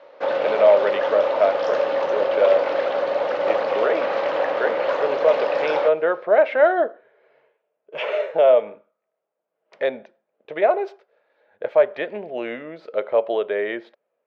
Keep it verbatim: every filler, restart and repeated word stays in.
in an already crushed concrete, which uh, is great. It's great. It's really fun to paint under pressure. um, and to be honest, if I didn't lose a couple of days